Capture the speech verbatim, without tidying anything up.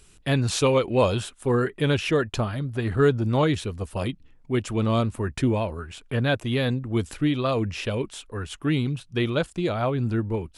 And so it was, for in a short time they heard the noise of the fight, which went on for two hours, and at the end, with three loud shouts or screams, they left the isle in their boats.